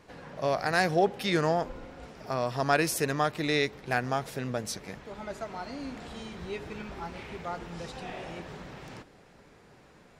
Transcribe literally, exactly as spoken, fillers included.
And I hope कि you know हमारे cinema के लिए एक लैंडमार्क फिल्म बन सके। तो हम ऐसा माने कि ये फिल्म आने के बाद इंडस्ट्री में एक